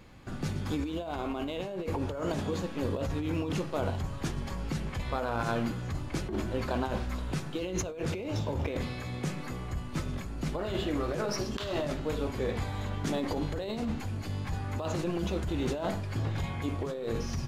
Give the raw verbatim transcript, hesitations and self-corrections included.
Y mira, a manera de comprar una cosa que nos va a servir mucho para, para el, el canal. ¿Quieren saber qué es o qué? Bueno, youtubers, este pues lo que me compré va a ser de mucha utilidad y pues